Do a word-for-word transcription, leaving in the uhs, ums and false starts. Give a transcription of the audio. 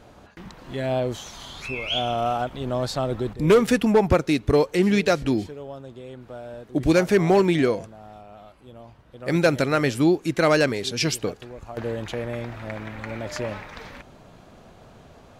Yeah, it was, uh, you know, it's not a good day. No hem fet un bon partit, però hem lluitat dur. Ho podem fer molt millor. Hem d'entrenar més dur i treballar més, això és tot.